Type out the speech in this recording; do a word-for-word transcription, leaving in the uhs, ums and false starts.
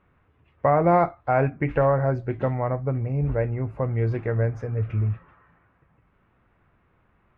Pala Alpi Tower has become one of the main venues for music events in Italy.